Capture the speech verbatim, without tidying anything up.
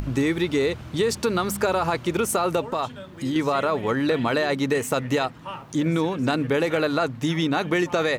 ದೇವ್ರಿಗೆ ಎಷ್ಟು ನಮಸ್ಕಾರ ಹಾಕಿದ್ರು ಸಾಲ್ದಪ್ಪ. ಈ ವಾರ ಒಳ್ಳೆ ಮಳೆ ಆಗಿದೆ ಸದ್ಯ. ಇನ್ನು ನನ್ ಬೆಳೆಗಳೆಲ್ಲ ದಿವಿನಾಗ್ ಬೆಳಿತವೆ.